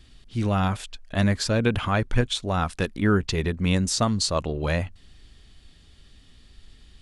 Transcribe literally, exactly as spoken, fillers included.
He laughed, an excited high-pitched laugh that irritated me in some subtle way.